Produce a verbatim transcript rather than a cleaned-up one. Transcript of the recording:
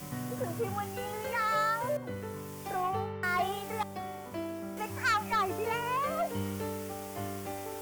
ถึงพี่วันนี้ยังรู้ไหมเรื่องเป็นข่าวไก่ไปแล้ว